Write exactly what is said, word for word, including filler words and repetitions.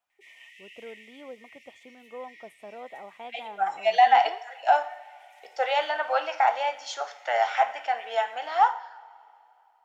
وتروليه وممكن تحشيه من جوه مكسرات او حاجه ايوه هي او لا لا كده. الطريقه الطريقه اللي انا بقولك عليها دي شفت حد كان بيعملها